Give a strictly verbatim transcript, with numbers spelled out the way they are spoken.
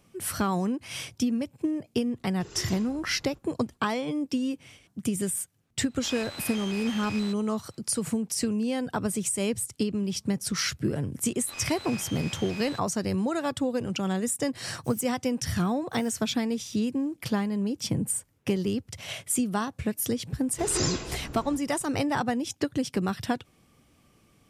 Frauen, die mitten in einer Trennung stecken und allen, die dieses typische Phänomen haben, nur noch zu funktionieren, aber sich selbst eben nicht mehr zu spüren. Sie ist Trennungsmentorin, außerdem Moderatorin und Journalistin und sie hat den Traum eines wahrscheinlich jeden kleinen Mädchens gelebt. Sie war plötzlich Prinzessin. Warum sie das am Ende aber nicht glücklich gemacht hat